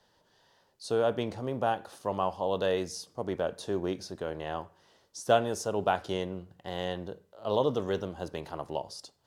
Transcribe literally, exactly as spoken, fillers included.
So I've been coming back from our holidays probably about two weeks ago now, starting to settle back in, and a lot of the rhythm has been kind of lost.